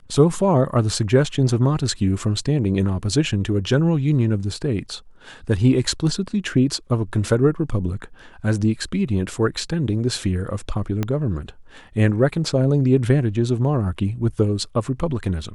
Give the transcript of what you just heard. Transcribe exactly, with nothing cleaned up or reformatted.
So far are the suggestions of Montesquieu from standing in opposition to a general union of the states, that he explicitly treats of a confederate republic as the expedient for extending the sphere of popular government, and reconciling the advantages of monarchy with those of republicanism.